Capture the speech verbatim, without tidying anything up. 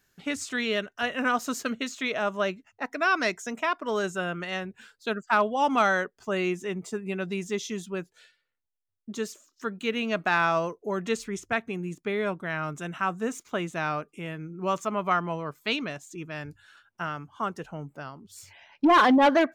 history and uh, and also some history of like economics and capitalism and sort of how Walmart plays into, you know, these issues with just forgetting about or disrespecting these burial grounds, and how this plays out in, well, some of our more famous even um, haunted home films. Yeah, another